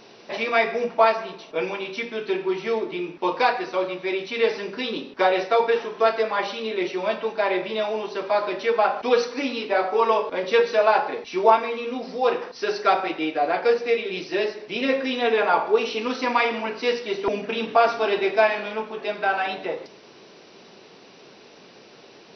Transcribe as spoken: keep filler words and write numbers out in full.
Cei mai buni paznici în municipiul Târgu Jiu, din păcate sau din fericire, sunt câinii, care stau pe sub toate mașinile și în momentul în care vine unul să facă ceva, toți câinii de acolo încep să latre. Și oamenii nu vor să scape de ei, dar dacă îl sterilizezi, vine câinele înapoi și nu se mai înmulțesc. Este un prim pas fără de care noi nu putem da înainte.